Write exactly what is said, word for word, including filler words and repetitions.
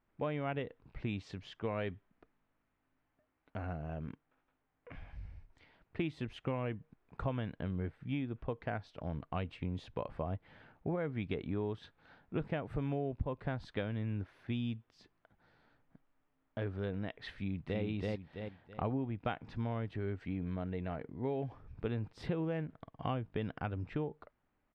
While you're at it, please subscribe. Um, please subscribe, comment and review the podcast on iTunes, Spotify, or wherever you get yours. Look out for more podcasts going in the feeds over the next few days. Dead, dead, dead. I will be back tomorrow to review Monday Night Raw, but until then, I've been Adam Chalk.